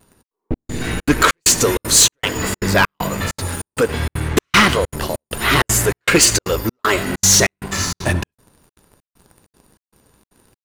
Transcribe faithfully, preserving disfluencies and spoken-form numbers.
The crystal of strength is ours, but Paddlepop has the crystal of lion sense. And